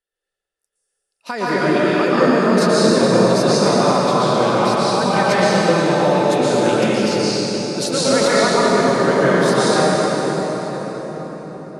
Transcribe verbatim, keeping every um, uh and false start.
Hi everyone, I'm This is the Snow